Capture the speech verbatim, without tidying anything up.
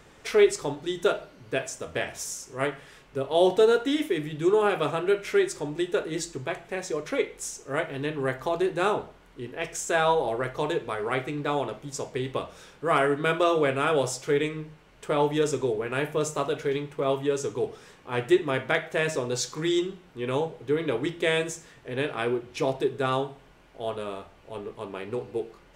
trades completed, that's the best, right? The alternative, if you do not have one hundred trades completed, is to backtest your trades, right? And then record it down in Excel or record it by writing down on a piece of paper. Right, I remember when I was trading twelve years ago, when I first started trading twelve years ago, I did my backtest on the screen, you know, during the weekends, and then I would jot it down on, a, on, on my notebook.